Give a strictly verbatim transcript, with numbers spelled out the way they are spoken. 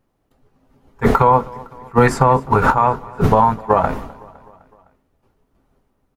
The court result will have the bond right.